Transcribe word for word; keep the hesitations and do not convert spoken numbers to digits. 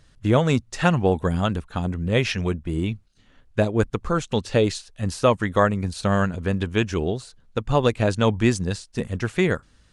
The only tenable ground of condemnation would be that with the personal tastes and self-regarding concern of individuals, the public has no business to interfere.